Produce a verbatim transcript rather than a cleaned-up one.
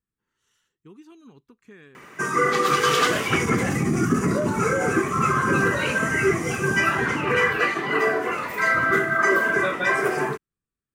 여기서는 어떻게